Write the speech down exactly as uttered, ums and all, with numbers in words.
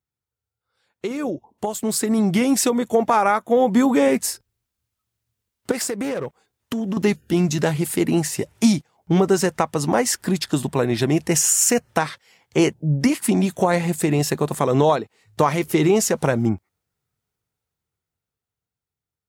Eu posso não ser ninguém se eu me comparar com o Bill Gates. Perceberam? Tudo depende da referência. E uma das etapas mais críticas do planejamento é setar, é definir qual é a referência que eu estou falando. Olha, então a referência para mim